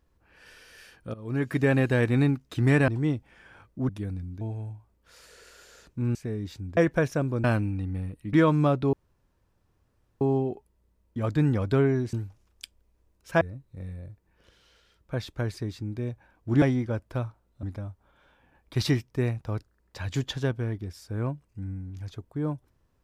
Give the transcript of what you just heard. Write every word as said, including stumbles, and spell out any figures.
어, 오늘 그대 안의 다이리는 김혜라님이 우리였는데 어, 음, 세이신데 일팔삼 번님의 우리 엄마도 여든여덟 살 예, 팔십팔 세이신데 우리 아이 같아 합니다. 계실 때 더 자주 찾아뵈야겠어요. 음, 하셨고요.